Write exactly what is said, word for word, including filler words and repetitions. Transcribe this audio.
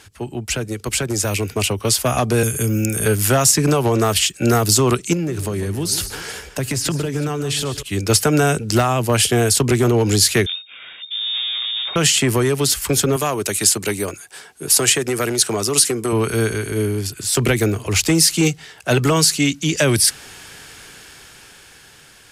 uprzedni, poprzedni zarząd marszałkostwa, aby wyasygnował na, na wzór innych województw takie subregionalne środki dostępne dla właśnie subregionu łomżyńskiego. W większości województw funkcjonowały takie subregiony. W sąsiednim warmińsko-mazurskim był y, y, subregion olsztyński, elbląski i ełcki.